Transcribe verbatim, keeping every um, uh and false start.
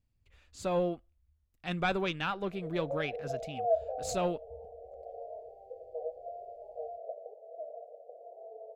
So, and by the way, not looking real great as a team. So,